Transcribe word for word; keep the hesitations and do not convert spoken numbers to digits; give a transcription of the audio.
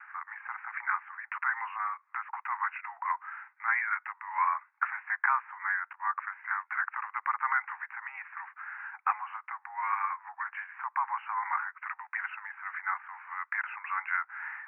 Ministerstwa Finansów i tutaj można dyskutować długo, na ile to była kwestia kasu, na ile to była kwestia dyrektorów departamentów, wiceministrów, a może to była w ogóle dziedzictwo Pawła Szałamachy, który był pierwszym ministrem finansów w pierwszym rządzie